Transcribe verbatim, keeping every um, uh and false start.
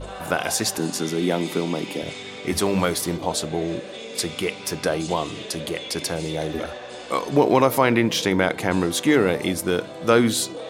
that assistance as a young filmmaker, it's almost impossible to get to day one, to get to turning over. Uh, what, what I find interesting about Camera Obscura is that those